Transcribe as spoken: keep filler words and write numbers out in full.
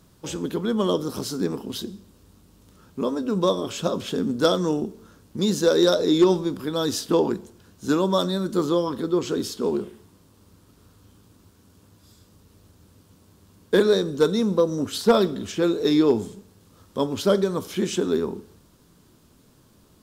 שמקבלים עליו זה חסדים מכוסים. לא מדובר עכשיו שהם דנו מי זה היה איוב מבחינה היסטורית. זה לא מעניין את הזוהר הקדוש ההיסטוריה. אלא הם דנים במושג של איוב, במושג הנפשי של איוב.